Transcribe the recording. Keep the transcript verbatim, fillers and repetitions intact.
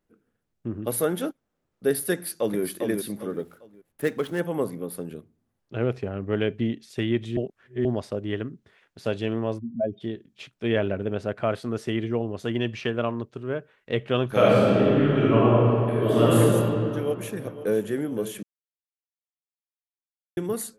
Hı hı. Hasancan destek alıyor işte iletişim kurarak. Tek başına yapamaz gibi Hasancan. Evet, yani böyle bir seyirci ol- olmasa diyelim. Mesela Cem Yılmaz belki çıktığı yerlerde mesela karşısında seyirci olmasa yine bir şeyler anlatır ve ekranın karşısında yine güldürür ama Evet o ama zaman senin sorunun cevabı şey e, Cem Yılmaz. Şimdi Cem Yılmaz